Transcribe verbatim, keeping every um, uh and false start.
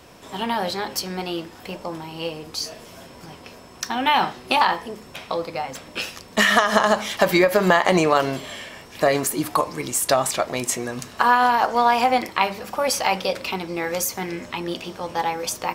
I don't know, there's not too many people my age. Like, I don't know. Yeah, I think older guys. Have you ever met anyone famous that you've got really starstruck meeting them? Uh, well, I haven't. I've, of course, I get kind of nervous when I meet people that I respect